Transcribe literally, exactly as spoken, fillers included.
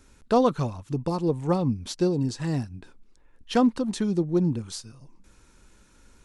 Dólokhov, the bottle of rum still in his hand, jumped onto the window-sill.